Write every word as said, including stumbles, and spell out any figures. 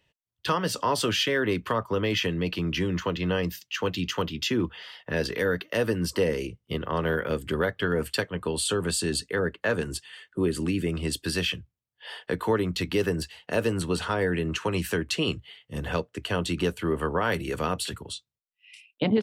Thomas also shared a proclamation making June twenty-ninth, twenty twenty-two as Eric Evans Day in honor of Director of Technical Services Eric Evans, who is leaving his position. According to Githens, Evans was hired in twenty thirteen and helped the county get through a variety of obstacles. In his